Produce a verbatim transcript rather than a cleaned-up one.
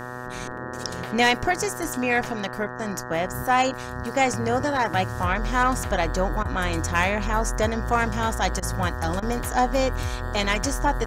Now, I purchased this mirror from the Kirkland's website. You guys know that I like farmhouse, but I don't want my entire house done in farmhouse. I just want elements of it. And I just thought that